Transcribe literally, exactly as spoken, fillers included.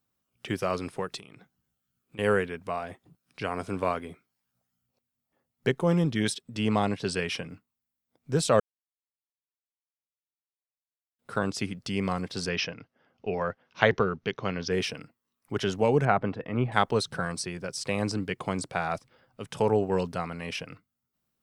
two thousand fourteen. Narrated by Jonathan Vaghi. Bitcoin-induced demonetization. This article currency demonetization, or hyper-Bitcoinization, which is what would happen to any hapless currency that stands in Bitcoin's path of total world domination.